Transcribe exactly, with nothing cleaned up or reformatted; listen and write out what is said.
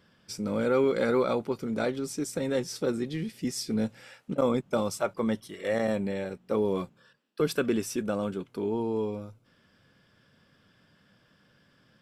Senão era, o- era a oportunidade de você ainda se fazer de difícil, né? Não, então, sabe como é que é, né? Tô, tô estabelecido lá onde eu tô.